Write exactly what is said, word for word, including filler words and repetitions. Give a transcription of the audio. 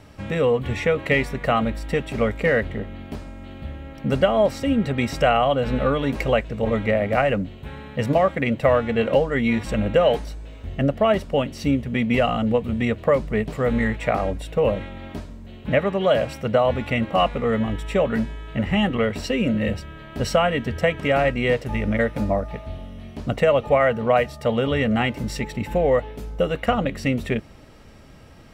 build to showcase the comic's titular character. The doll seemed to be styled as an early collectible or gag item. His marketing targeted older youths and adults, and the price point seemed to be beyond what would be appropriate for a mere child's toy. Nevertheless, the doll became popular amongst children, and handlers, seeing this, decided to take the idea to the American market. Mattel acquired the rights to Lily in nineteen sixty-four, though the comic seems to